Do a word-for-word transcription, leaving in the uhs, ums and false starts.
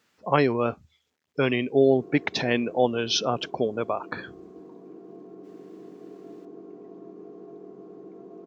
Iowa, earning all Big Ten honors at cornerback.